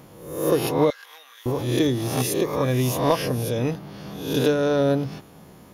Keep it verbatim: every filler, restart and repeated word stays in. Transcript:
Pretty well. What you do is you stick one of these mushrooms in,